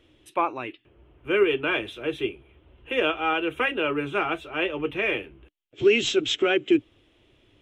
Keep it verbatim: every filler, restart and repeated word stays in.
Spotlight. Very nice, I think. Here are the final results I obtained. Please subscribe to